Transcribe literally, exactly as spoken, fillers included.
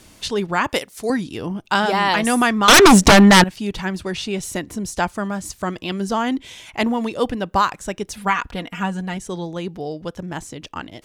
actually wrap it for you. Um, yes. I know my mom has done that a few times where she has sent some stuff from us from Amazon. And when we open the box, like it's wrapped and it has a nice little label with a message on it.